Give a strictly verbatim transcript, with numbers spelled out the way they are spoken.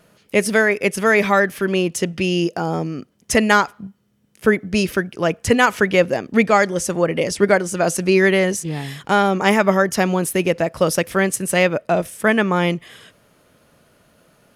it's very, it's very hard for me to be, um, to not for, be for like, to not forgive them regardless of what it is, regardless of how severe it is. Yeah. Um, I have a hard time once they get that close. Like for instance, I have a, a friend of mine